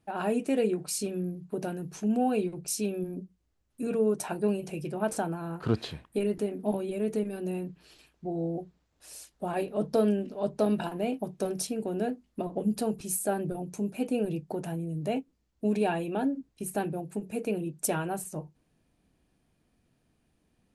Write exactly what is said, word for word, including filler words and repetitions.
아이들의 욕심보다는 부모의 욕심으로 작용이 되기도 하잖아. 그렇지. 예를 들, 어, 예를 들면은 뭐, 뭐 아이, 어떤 어떤 반에 어떤 친구는 막 엄청 비싼 명품 패딩을 입고 다니는데 우리 아이만 비싼 명품 패딩을 입지 않았어.